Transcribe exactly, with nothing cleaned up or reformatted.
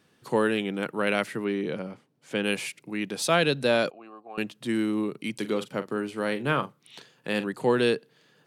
recording, and right after we uh, finished, we decided that we were going to do Eat the Ghost Peppers right now and record it